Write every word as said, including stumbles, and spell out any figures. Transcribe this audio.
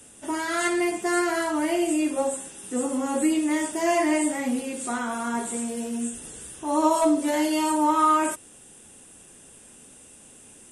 पान का वैभव तुम बिन कर नहीं पाते। ओम जय वाट